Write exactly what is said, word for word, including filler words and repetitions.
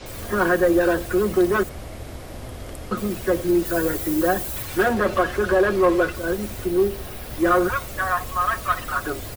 sahada yarattığı güzel müstakil sayesinde ben de başka kalem yoldaşlarım kimi yazıp yaratmaya başladım.